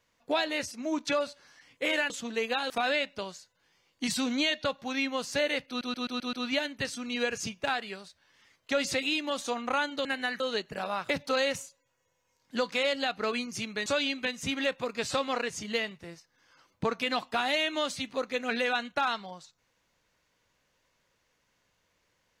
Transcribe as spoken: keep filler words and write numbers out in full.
cuales muchos eran su legado alfabetos y sus nietos pudimos ser estudiantes universitarios que hoy seguimos honrando un analfabeto de trabajo. Esto es lo que es la provincia Invencible. Soy invencibles porque somos resilientes, porque nos caemos y porque nos levantamos.